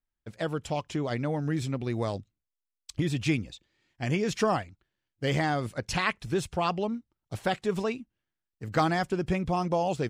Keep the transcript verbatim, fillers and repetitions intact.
I've ever talked to. I know him reasonably well. He's a genius, and he is trying. They have attacked this problem effectively. They've gone after the ping pong balls. They've